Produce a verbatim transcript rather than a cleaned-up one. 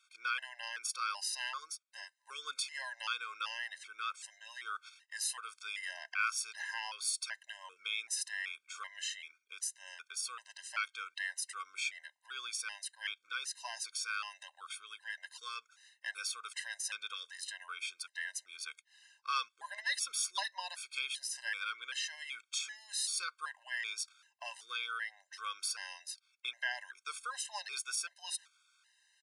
nine oh nine style sounds. That Roland T R nine oh nine, if you're not familiar, is sort of the uh, acid house techno mainstay drum machine. It's the it's sort of the de facto dance drum machine. It really sounds great. Nice classic sound that works really great in the club and has sort of transcended all these generations of dance music. Um, we're going to make some slight modifications today, and I'm going to show you two separate ways of layering drum sounds in battery. The first one is the simplest.